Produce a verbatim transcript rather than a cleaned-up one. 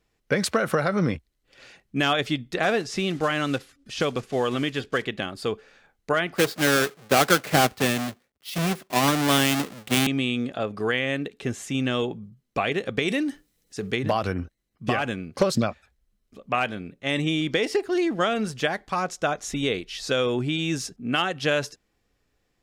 Thanks, Brett, for having me. Now, if you haven't seen Brian on the show before, let me just break it down. So, Brian Christner, Docker Captain, Chief Online Gaming of Grand Casino Baden? Is it Baden? Baden. Baden. Yeah, close enough. Baden. And he basically runs jackpots dot c h. So he's not just